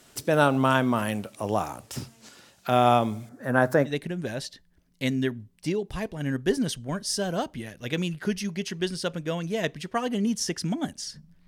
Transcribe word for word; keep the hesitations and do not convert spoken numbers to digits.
It's been on my mind a lot. Um, and I think they could invest, and their deal pipeline and their business weren't set up yet. Like, I mean, could you get your business up and going? Yeah, but you're probably going to need six months.